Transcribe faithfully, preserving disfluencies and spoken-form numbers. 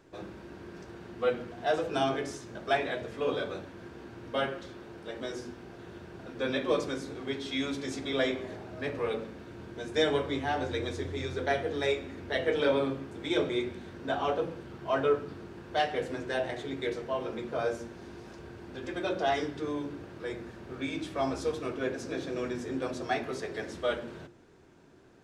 But as of now, it's applied at the flow level. But like means the networks means which use T C P-like network, means there what we have is like means if we use a packet-like packet level V L B, the out of order packets means that actually creates a problem, because the typical time to like reach from a source node to a destination node is in terms of microseconds, but